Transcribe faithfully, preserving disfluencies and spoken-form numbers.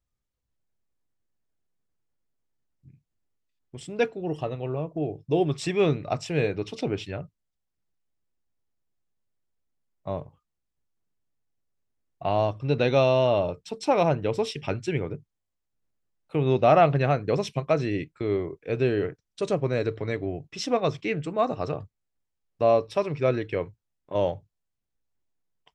뭐 순댓국으로 가는 걸로 하고 너 뭐 집은 아침에 너 첫차 몇 시냐? 어. 아 근데 내가 첫차가 한 여섯 시 반쯤이거든? 그럼 너 나랑 그냥 한 여섯 시 반까지 그 애들 첫차 보낸 애들 보내고 피시방 가서 게임 좀만 하다 가자. 나 차 좀 기다릴 겸. 어.